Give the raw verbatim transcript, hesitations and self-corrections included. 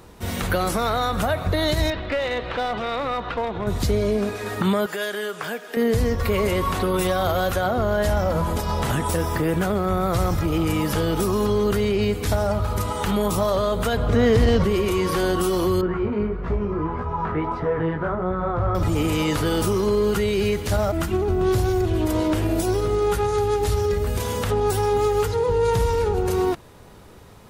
कहाँ भटके कहाँ पहुँचे, मगर भटके तो याद आया, भटकना भी जरूरी था, मोहब्बत भी जरूरी थी, बिछड़ना भी जरूरी था।